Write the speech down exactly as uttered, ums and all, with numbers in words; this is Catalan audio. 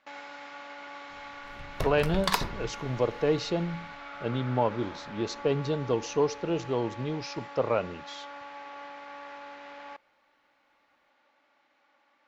Plenes es converteixen en immòbils i es pengen dels sostres dels nius subterranis.